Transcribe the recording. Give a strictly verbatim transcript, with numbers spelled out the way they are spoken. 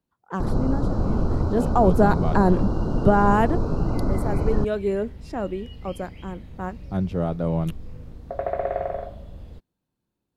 afternoon, just outer and bad. This has been your girl, Shelby, outer and bad. And you're the one.